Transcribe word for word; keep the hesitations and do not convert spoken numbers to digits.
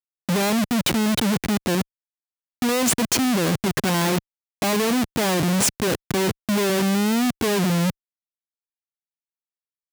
Then he turned to the people. "Here is the timber," he cried, "already felled and split for your new building."